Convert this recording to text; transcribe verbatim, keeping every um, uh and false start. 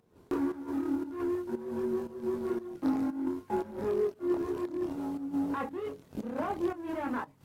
Aquí, Radio Miramar.